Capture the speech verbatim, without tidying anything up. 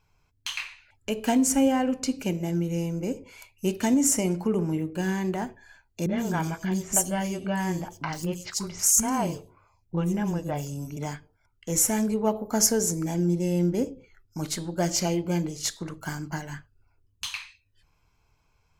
Ekkanisa ya Lutikko e Namirembe y'ekkanisa enkulu mu Uganda era ng'amakanisa ga Uganda ag'ekikulisaayo gonna mwe gayingira. Esangibwa ku kasozi Namirembe mu kibuga kya Uganda ekikulu Kampala.